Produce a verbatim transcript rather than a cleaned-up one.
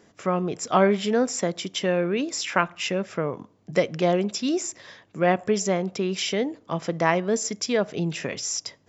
from its original statutory structure from that guarantees representation of a diversity of interest.